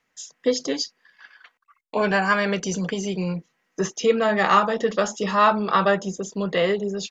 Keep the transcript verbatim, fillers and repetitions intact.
wichtig. Und dann haben wir mit diesem riesigen System da gearbeitet, was die haben, aber dieses Modell, dieses